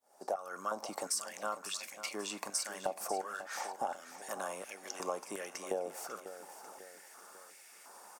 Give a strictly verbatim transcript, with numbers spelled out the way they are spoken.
a dollar a month you can sign up. There's different tiers you can sign up for, um, and I, I really like the idea of, of